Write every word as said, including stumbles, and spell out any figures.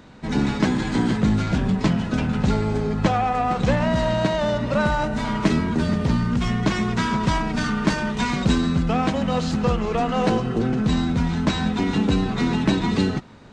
Φτάνουν ως τον ουρανό